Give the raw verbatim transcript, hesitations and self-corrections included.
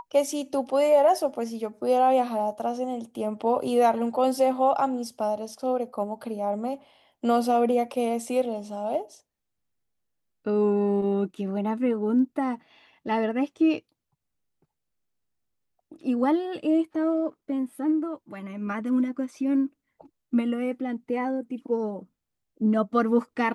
Que si tú pudieras o pues si yo pudiera viajar atrás en el tiempo y darle un consejo a mis padres sobre cómo criarme, no sabría qué decirles, ¿sabes? Oh, qué buena pregunta. La verdad es que igual he estado pensando, bueno, en más de una ocasión me lo he planteado, tipo, no por buscar